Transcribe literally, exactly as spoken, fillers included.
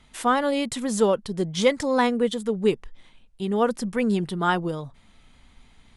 finally to resort to the gentle language of the whip in order to bring him to my will.